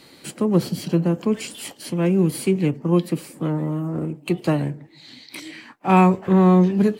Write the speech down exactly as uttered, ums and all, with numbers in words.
чтобы сосредоточить свои усилия против э, Китая. А э,